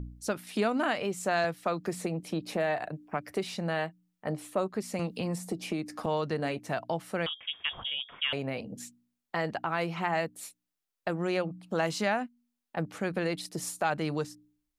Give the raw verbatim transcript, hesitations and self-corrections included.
So Fiona is a focusing teacher and practitioner and focusing institute coordinator offering trainings. And I had a real pleasure and privilege to study with